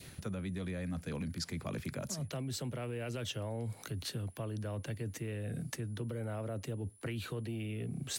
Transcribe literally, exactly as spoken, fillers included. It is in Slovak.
teda videli aj na tej olympijskej kvalifikácii. A tam by som práve ja začal, keď Pali dal také tie, tie dobré návraty alebo príchody z